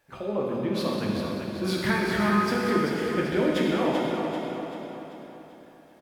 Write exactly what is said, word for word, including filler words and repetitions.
Hold up and do something, something. This is kind of counterintuitive, but, but don't you know?